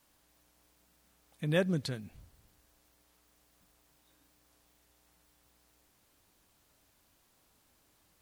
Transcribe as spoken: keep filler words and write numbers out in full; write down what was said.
in Edmonton.